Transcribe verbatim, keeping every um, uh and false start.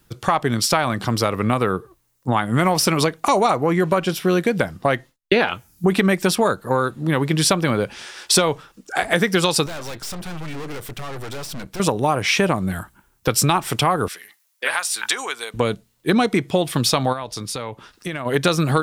The propping and styling comes out of another line. And then all of a sudden it was like, oh, wow, well, your budget's really good then. Like, yeah, we can make this work, or, you know, we can do something with it. So I, I think there's also that, like, sometimes when you look at a photographer's estimate, there's a lot of shit on there that's not photography. It has to do with it, but it might be pulled from somewhere else. And so, you know, it doesn't hurt